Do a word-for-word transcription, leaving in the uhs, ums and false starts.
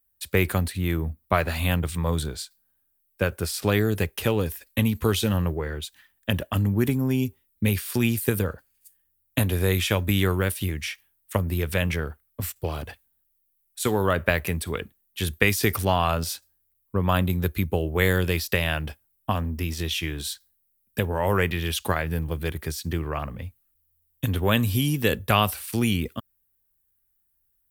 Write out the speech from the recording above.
spake unto you by the hand of Moses, that the slayer that killeth any person unawares and unwittingly may flee thither, and they shall be your refuge from the avenger of blood. So we're right back into it. Just basic laws, reminding the people where they stand on these issues that were already described in Leviticus and Deuteronomy. And when he that doth flee